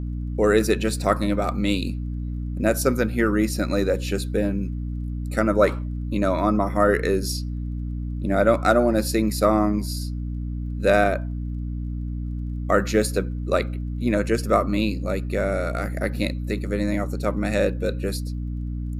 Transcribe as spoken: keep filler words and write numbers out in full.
Or is it just talking about me? And that's something here recently that's just been kind of like, you know, on my heart is, you know, I don't I don't want to sing songs that are just a, like, you know, just about me. Like, uh, I, I can't think of anything off the top of my head, but just,